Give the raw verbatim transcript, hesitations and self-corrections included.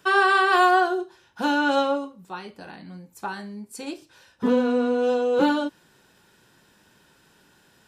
Weiter rein und zwanzig.